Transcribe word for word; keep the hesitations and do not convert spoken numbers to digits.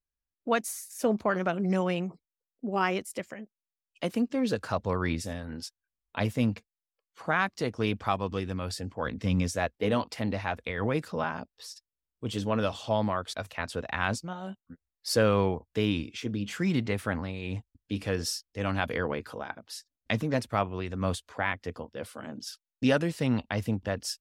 What's so important about knowing why it's different? I think there's a couple of reasons. I think practically, probably the most important thing is that they don't tend to have airway collapse, which is one of the hallmarks of cats with asthma. So they should be treated differently because they don't have airway collapse. I think that's probably the most practical difference. The other thing I think that's